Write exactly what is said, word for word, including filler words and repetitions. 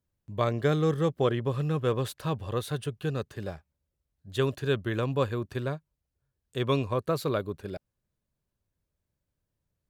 ବାଙ୍ଗାଲୋରର ପରିବହନ ବ୍ୟବସ୍ଥା ଭରସାଯୋଗ୍ୟ ନଥିଲା, ଯେଉଁଥିରେ ବିଳମ୍ବ ହେଉଥିଲା ଏବଂ ହତାଶ ଲାଗୁଥିଲା।